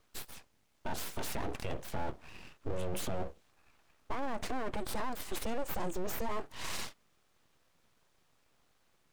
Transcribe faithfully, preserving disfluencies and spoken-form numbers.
was, was die Antwort war. Und dann so, ah, klar, denke ich auch, verstehe das, also ist ja,